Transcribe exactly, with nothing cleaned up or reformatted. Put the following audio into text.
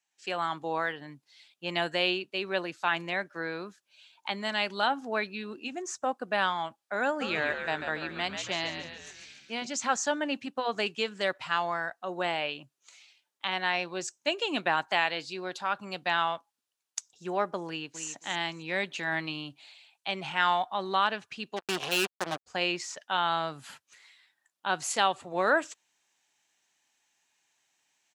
feel on board, and you know they they really find their groove. And then I love where you even spoke about earlier, November, you mentioned, you know, just how so many people they give their power away. And I was thinking about that as you were talking about your beliefs and your journey, and how a lot of people behave from a place of of self-worth